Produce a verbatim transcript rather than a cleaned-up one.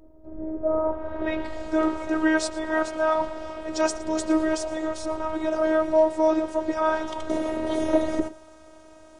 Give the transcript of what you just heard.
Link the, the rear speakers now, and just push the rear speakers so now we get higher, more volume from behind.